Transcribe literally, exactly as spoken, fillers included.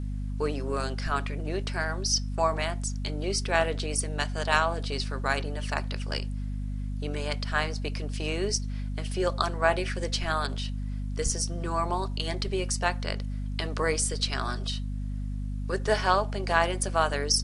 where you will encounter new terms, formats, and new strategies and methodologies for writing effectively. You may at times be confused and feel unready for the challenge. This is normal and to be expected. Embrace the challenge. With the help and guidance of others,